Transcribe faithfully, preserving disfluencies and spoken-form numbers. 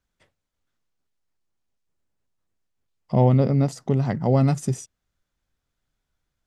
هو ن- نفس كل حاجة، هو نفس الس...